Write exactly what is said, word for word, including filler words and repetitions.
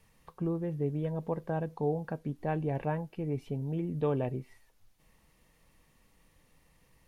Los clubes debían aportar con un capital de arranque de cien mil dólares.